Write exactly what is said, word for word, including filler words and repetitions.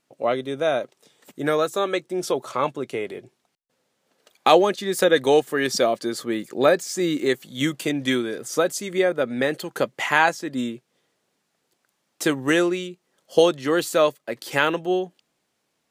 or I could do that. You know, let's not make things so complicated. I want you to set a goal for yourself this week. Let's see if you can do this. Let's see if you have the mental capacity to really hold yourself accountable